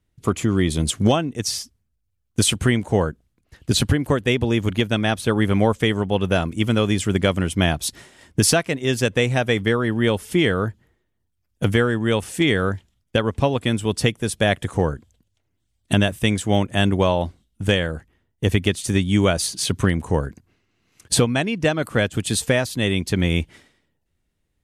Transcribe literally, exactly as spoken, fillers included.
for two reasons. One, it's the Supreme Court. The Supreme Court, they believe, would give them maps that were even more favorable to them, even though these were the governor's maps. The second is that they have a very real fear, a very real fear that Republicans will take this back to court and that things won't end well there if it gets to the U S Supreme Court. So many Democrats, which is fascinating to me,